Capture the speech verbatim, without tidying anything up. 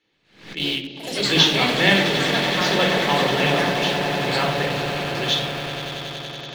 be positioned automatically, select the color layout, which is out there.